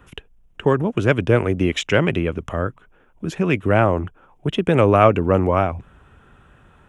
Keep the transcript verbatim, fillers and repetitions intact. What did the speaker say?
Toward what was evidently the extremity of the park was hilly ground which had been allowed to run wild.